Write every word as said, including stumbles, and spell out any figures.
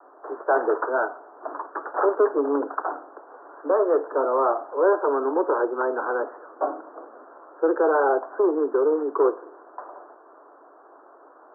ったんですが、その時に来月からは親様の元始まりの話と、それからついにドルミコーチ